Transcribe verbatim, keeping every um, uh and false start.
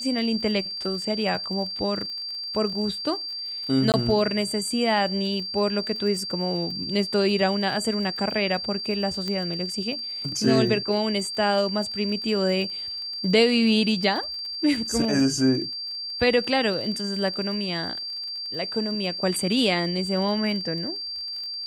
sino el intelecto se haría como por, por gusto, uh-huh. no por necesidad ni por lo que tú dices, como necesito ir a una, hacer una carrera porque la sociedad me lo exige, sí. sino volver como a un estado más primitivo de, de vivir y ya. como, sí, sí. Pero claro, entonces la economía, la economía, ¿cuál sería en ese momento, no?